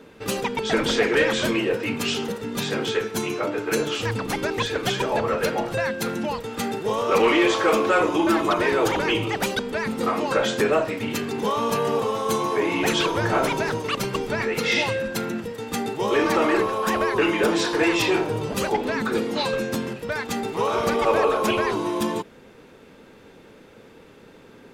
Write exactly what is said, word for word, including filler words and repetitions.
Sense grecs ni llatins, sense pica de tres, sense obra de món. La volies cantar d'una manera humil, amb castedat i vi. Veies el cant créixer. Lentament el miraves créixer com un crepuscle. Cantava la nit